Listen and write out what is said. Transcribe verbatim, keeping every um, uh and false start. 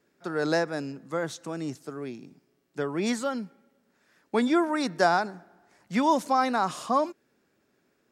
chapter eleven, verse twenty-three. The reason? When you read that, you will find a humble